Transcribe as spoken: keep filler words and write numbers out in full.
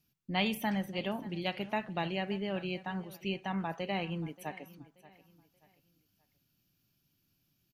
Nahi izanez gero, bilaketak baliabide horietan guztietan batera egin ditzakezu.